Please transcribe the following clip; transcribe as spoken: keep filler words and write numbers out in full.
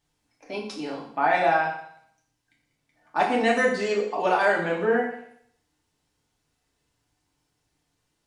Thank you. Bye, ah. I can never do what I remember